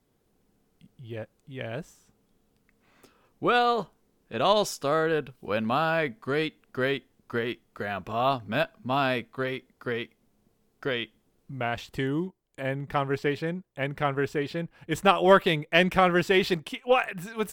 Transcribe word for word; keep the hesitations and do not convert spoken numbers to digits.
Yeah, yes? Well, it all started when my great-great-great-grandpa met my great-great-great... Mash two, end conversation, end conversation. It's not working, end conversation. What? What's...